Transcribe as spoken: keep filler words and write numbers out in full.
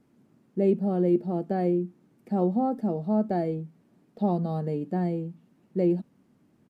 利婆利婆帝，求呵求呵帝，陀羅尼帝，利